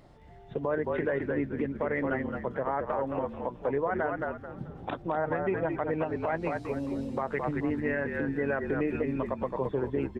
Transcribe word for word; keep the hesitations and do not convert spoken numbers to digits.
Subalit sila ay bibigyan pa rin ng pagkakataong magpaliwanag at marinig ang kanilang panig kung bakit hindi nila, hindi nila piniling makapag-consolidate.